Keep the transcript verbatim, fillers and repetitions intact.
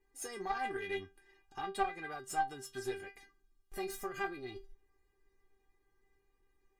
Say mind reading. I'm talking about something specific. Thanks for having me.